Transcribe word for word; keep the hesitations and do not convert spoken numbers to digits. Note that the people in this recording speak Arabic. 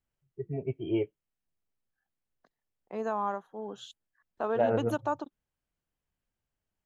اسمه اي تي ايه. ايه ده؟ معرفوش. طب لا البيتزا لازم. بتاعته